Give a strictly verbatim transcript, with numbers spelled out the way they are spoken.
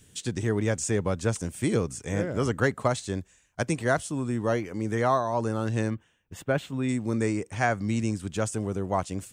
Interested to hear what he had to say about Justin Fields. And yeah. that was a great question. I think you're absolutely right. I mean, they are all in on him, especially when they have meetings with Justin where they're watching